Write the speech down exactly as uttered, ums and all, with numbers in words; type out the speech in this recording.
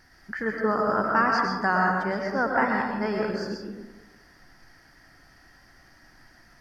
制作和发行的角色扮演类游戏。